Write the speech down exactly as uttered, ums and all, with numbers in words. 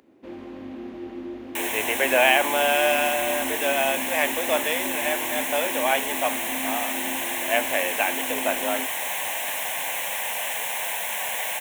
Thì thì bây giờ em bây giờ cứ hẹn cuối tuần đấy em em tới chỗ anh em tập. Đó. Em sẽ giải thích tường tận cho anh.